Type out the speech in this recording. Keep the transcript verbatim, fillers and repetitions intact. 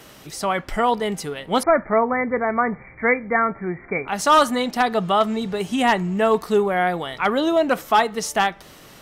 So I pearled into it. Once my pearl landed, I mined straight down to escape. I saw his name tag above me, but he had no clue where I went. I really wanted to fight the stack.